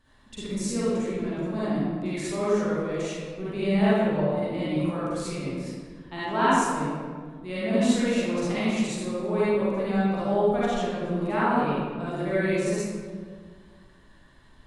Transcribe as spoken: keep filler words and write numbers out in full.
to conceal the treatment of women, the exposure of which would be inevitable in any court proceedings. And lastly, the administration was anxious to avoid opening up the whole question of the legality of the very existence